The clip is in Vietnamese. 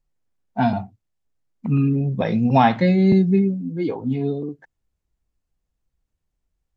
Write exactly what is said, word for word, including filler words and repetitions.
À, ừm, vậy ngoài cái ví, ví dụ như